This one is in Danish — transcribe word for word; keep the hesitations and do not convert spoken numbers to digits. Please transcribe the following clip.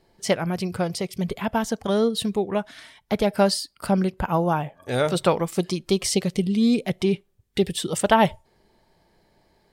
fortæller mig din kontekst, men det er bare så brede symboler, at jeg kan også komme lidt på afveje, ja. Forstår du? Fordi det er ikke sikkert, det lige er det, det betyder for dig.